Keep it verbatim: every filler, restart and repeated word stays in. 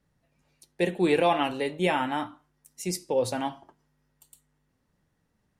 Per cui Ronald e Diana si sposano.